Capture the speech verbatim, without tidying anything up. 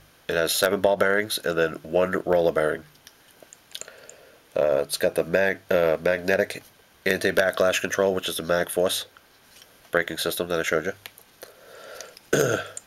It has seven ball bearings and then one roller bearing. Uh, it's got the mag uh, magnetic anti-backlash control, which is the MagForce braking system that I showed you.